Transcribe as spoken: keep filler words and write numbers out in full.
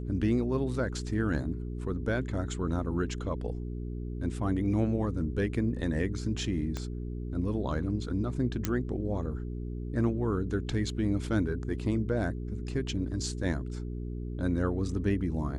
and being a little vexed herein, for the Badcocks were not a rich couple, and finding no more than bacon and eggs and cheese, and little items, and nothing to drink but water. In a word, their taste being offended, they came back to the kitchen and stamped, and there was the baby lying.